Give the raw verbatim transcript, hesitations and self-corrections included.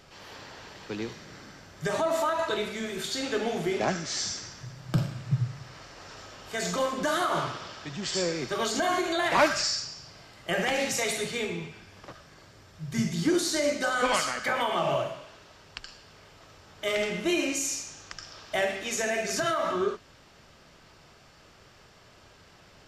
Baliw. The whole factory, if you've seen the movie... Dance? ...has gone down. Did you say... There was nothing left. Dance? And then he says to him, did you say dance? Come on, my boy. Come on, my boy. And this and is an example